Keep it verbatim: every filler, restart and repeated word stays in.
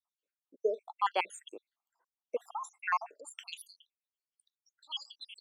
with Audacity. The first part is